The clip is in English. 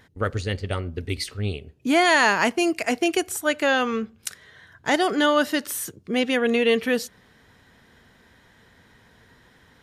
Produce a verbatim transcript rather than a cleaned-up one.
represented on the big screen. Yeah, I think I think it's like um I don't know if it's maybe a renewed interest.